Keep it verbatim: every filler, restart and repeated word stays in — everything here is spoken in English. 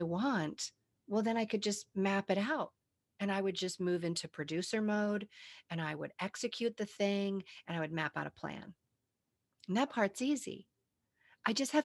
want, well, then I could just map it out. And I would just move into producer mode and I would execute the thing and I would map out a plan. And that part's easy. I just have